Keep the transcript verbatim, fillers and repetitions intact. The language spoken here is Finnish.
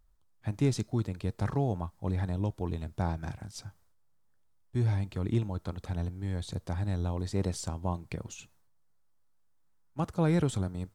Hän tiesi kuitenkin, että Rooma oli hänen lopullinen päämääränsä. Pyhä Henki oli ilmoittanut hänelle myös, että hänellä olisi edessään vankeus. Matkalla Jerusalemiin